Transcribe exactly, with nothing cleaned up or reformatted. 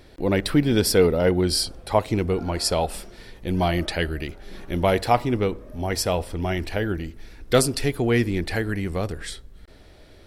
When I tweeted this out, I was talking about myself and my integrity. And by talking about myself and my integrity, doesn't take away the integrity of others.